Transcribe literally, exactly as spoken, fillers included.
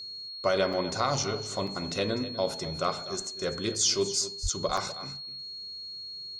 Bei der Montage von Antennen auf dem Dach ist der Blitzschutz zu beachten.